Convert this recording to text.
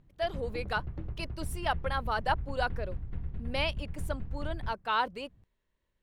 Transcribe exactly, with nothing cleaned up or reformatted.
ਬਿਹਤਰ ਹੋਵੇਗਾ ਕੀ ਤੁਸੀਂ ਆਪਣਾ ਵਾਅਦਾ ਪੂਰਾ ਕਰੋ। ਮੈਂ ਇੱਕ ਸੰਪੂਰਨ ਆਕਾਰ ਦੇ